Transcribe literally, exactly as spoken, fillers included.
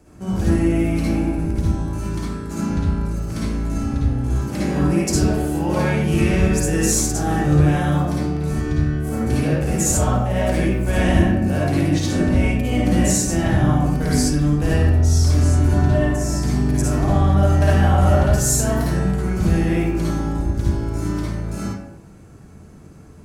It only took four years this time around for me to piss off every friend I managed to make in this town. Personal best, cause I'm all about self-improving.